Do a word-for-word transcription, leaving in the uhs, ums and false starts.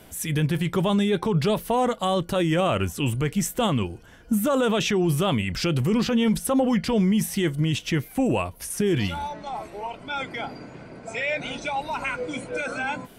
zidentyfikowany jako Jafar Al-Tayyar z Uzbekistanu, zalewa się łzami przed wyruszeniem w samobójczą misję w mieście Fuła w Syrii.